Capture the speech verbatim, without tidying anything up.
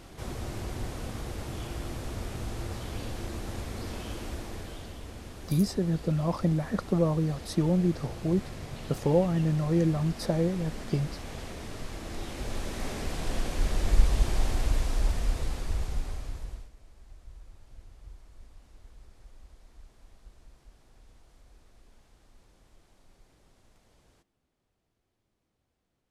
Diese wird danach in leichter Variation wiederholt, bevor eine neue Langzeile beginnt.